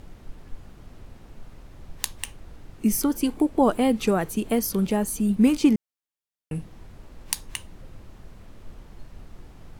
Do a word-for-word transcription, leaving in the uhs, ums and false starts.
Ìsọtí púpọ̀ ẹ̀jọ àti ẹ̀sán já sí méjìlélọ́gọ́rin.